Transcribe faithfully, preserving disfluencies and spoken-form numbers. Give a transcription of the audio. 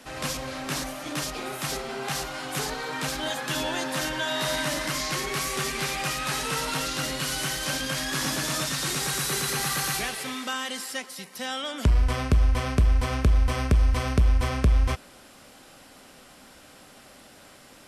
Sexy, tell them.